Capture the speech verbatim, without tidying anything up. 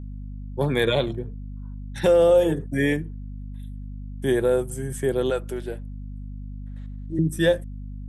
Poner algo. Ay, sí. Sí, era, sí, sí era la tuya. Ciencia